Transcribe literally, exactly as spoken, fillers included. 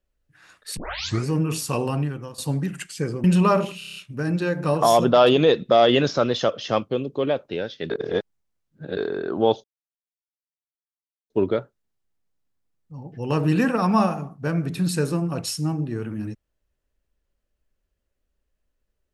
Sezondur sallanıyor daha son bir buçuk sezon. Oyuncular bence Abi Galatasaray daha yeni daha yeni sana şa- şampiyonluk golü attı ya şeyde e, Wolfsburg'a. olabilir ama ben bütün sezon açısından diyorum yani.